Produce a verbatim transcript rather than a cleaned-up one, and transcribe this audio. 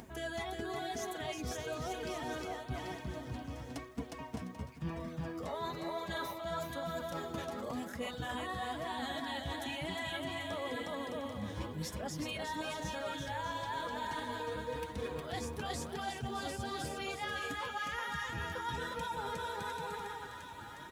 de nuestra historia, como una foto congelada en el tiempo. Nuestras miradas hablaban, nuestros cuerpos suspiraban.